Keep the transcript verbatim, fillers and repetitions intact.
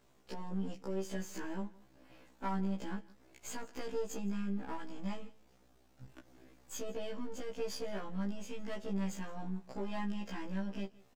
동 잊고 있었어요. 어느덧 석 달이 지난 어느 날 집에 혼자 계실 어머니 생각이 나서 고향에 다녀오겠